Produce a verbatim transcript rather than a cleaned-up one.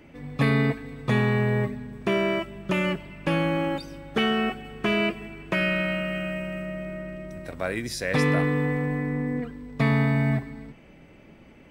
Intervalli di sesta.